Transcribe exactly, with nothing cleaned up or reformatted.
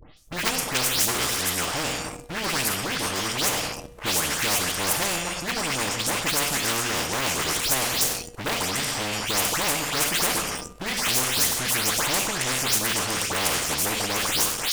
You don't just work in your home. You want to know neighborhood as well. So when you're shopping for a home, you want to know as much about the area around it as possible. Luckily, Homes dot com does it cover. Please look and features a comprehensive neighborhood guide from local experts.